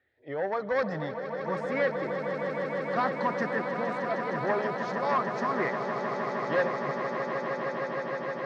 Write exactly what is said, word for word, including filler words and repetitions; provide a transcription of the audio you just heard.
I ovoj godini posjeti kako ćete postati bolji čovjek. Jer